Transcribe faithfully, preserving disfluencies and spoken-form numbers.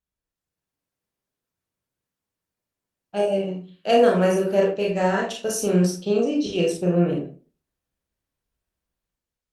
É, é, não, mas eu quero pegar, tipo assim, uns quinze dias, pelo menos.